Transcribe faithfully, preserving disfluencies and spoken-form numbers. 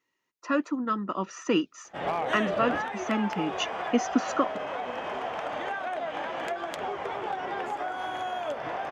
Total number of seats and vote percentage is for Scotland.